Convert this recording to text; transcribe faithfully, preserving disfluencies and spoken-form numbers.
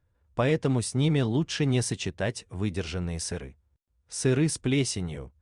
Поэтому с ними лучше не сочетать выдержанные сыры. Сыры с плесенью.